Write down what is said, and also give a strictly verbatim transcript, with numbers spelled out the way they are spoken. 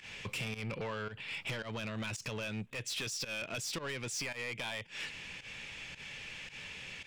cocaine or heroin or mescaline. It's just a, a story of a C I A guy